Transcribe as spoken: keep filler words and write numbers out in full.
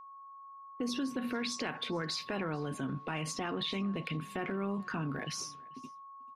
This was the first step towards federalism by establishing the Confederal Congress.